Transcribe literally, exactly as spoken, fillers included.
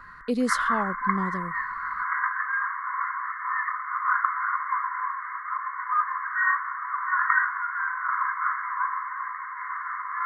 It is hard, Mother.